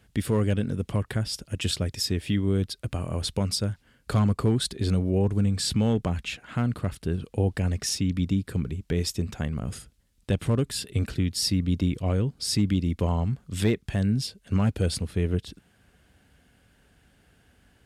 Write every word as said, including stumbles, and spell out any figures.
Before I get into the podcast, I'd just like to say a few words about our sponsor. Karma Coast is an award-winning small batch, handcrafted organic C B D company based in Tynemouth. Their products include C B D oil, C B D balm, vape pens, and my personal favourite,